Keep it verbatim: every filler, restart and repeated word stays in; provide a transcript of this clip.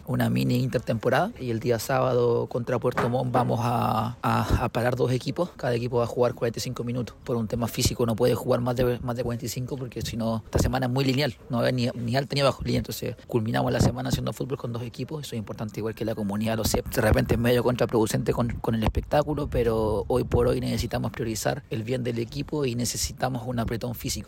una mini intertemporada y el día sábado contra Puerto Montt vamos a, a, a parar dos equipos. Cada equipo va a jugar cuarenta y cinco minutos. Por un tema físico no puede jugar más de, más de cuarenta y cinco porque si no, esta semana es muy lineal, no va a haber ni, ni alta ni bajo línea. Entonces culminamos la semana haciendo fútbol con dos equipos. Eso es importante, igual que la comunidad lo sepa. De repente es medio contraproducente con, con el espectáculo, pero hoy por hoy necesitamos priorizar el bien del equipo y necesitamos un apretón físico.